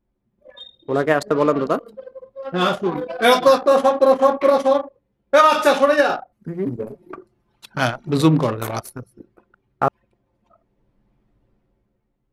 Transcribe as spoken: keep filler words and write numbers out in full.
ওনাকে আসতে বলেন দাদা। হ্যাঁ আসুন। সতেরো সতেরো সতেরো এ বাচ্চা সরে যা। হ্যাঁ জুম কর আস্তে আস্তে।